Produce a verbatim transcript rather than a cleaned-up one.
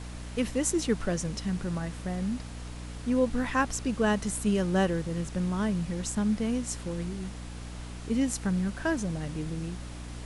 If this is your present temper, my friend, you will perhaps be glad to see a letter that has been lying here some days for you. It is from your cousin, I believe.